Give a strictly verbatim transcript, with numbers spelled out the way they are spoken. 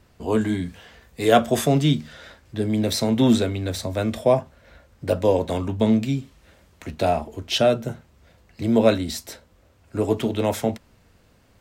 relue et approfondie de mille neuf cent douze à mille neuf cent vingt-trois, d'abord dans l'Oubangui, plus tard au Tchad, l'immoraliste, le retour de l'enfant